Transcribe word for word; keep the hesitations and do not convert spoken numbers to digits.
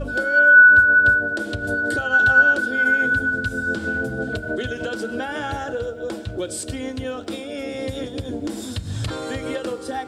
Color of him really doesn't matter what skin you're in. Big yellow taxi.